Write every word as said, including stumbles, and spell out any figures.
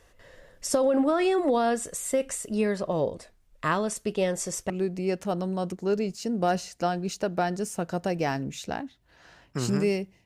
So when William was six years old, Alice began suspecting diye tanımladıkları için başlangıçta bence sakata gelmişler. Hı hı. Şimdi